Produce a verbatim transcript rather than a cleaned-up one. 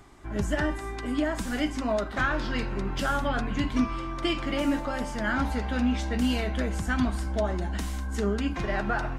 Ja sam recimo tražila i proučavala, međutim te kreme koje se nanose to ništa nije, to je samo s polja. Celulit treba